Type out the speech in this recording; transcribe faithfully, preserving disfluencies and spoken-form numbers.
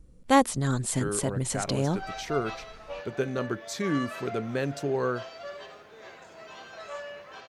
That's nonsense, said Missus Dale. At the church, but then number two, for the mentor